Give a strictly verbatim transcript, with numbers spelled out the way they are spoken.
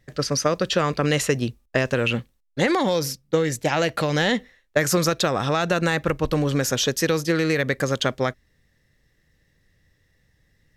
Tak to som sa otočila, on tam nesedí. A ja teda, že nemohol dojsť ďaleko, ne? Tak som začala hľadať najprv, potom už sme sa všetci rozdelili, Rebeka začala plakať.